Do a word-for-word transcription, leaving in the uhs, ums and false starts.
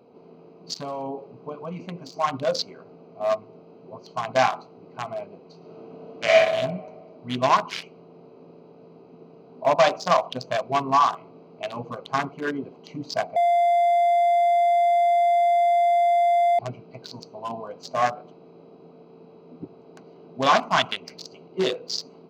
So what, what do you think this line does here? Um, let's find out. We comment it and relaunch all by itself, just that one line, and over a time period of two seconds, one hundred pixels below where it started. What I find interesting is